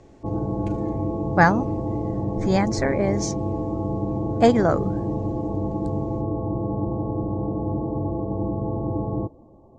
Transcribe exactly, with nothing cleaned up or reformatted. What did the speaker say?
Well, the answer is aloe.